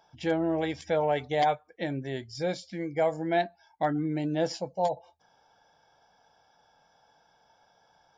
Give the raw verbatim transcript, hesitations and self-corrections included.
generally fill a gap in the existing government or municipal